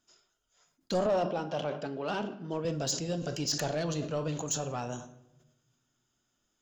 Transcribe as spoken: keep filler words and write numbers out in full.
Torre de planta rectangular, molt ben bastida amb petits carreus i prou ben conservada.